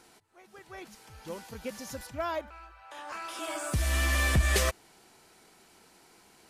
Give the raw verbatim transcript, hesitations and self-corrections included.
Wait, wait, wait! Don't forget to subscribe! I can't